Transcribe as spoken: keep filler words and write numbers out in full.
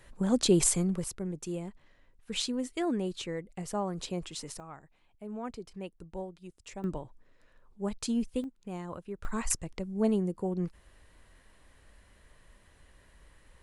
"Well, Jason," whispered Medea, for she was ill-natured, as all enchantresses are, and wanted to make the bold youth tremble. "What do you think now of your prospect of winning the golden